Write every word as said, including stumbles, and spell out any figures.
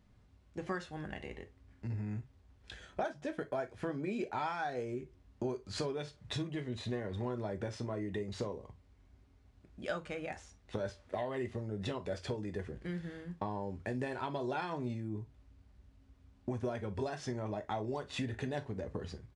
The first woman I dated. Mm-hmm. Well, that's different. Like, for me, I... Well, so that's two different scenarios. One, like, that's somebody you're dating solo. Okay, yes. So that's already from the jump, that's totally different. Mm-hmm. Um, and then I'm allowing you with, like, a blessing of, like, I want you to connect with that person.